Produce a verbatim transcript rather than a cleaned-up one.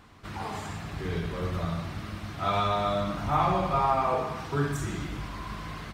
Good, well done. Um, how about pretty?